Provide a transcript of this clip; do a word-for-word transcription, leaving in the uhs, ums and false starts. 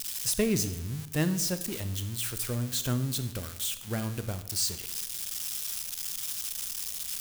Vespasian then set the engines for throwing stones and darts round about the city.